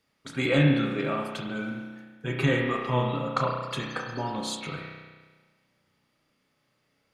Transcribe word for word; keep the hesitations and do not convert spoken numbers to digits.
At the end of the afternoon they came upon a Coptic monastery.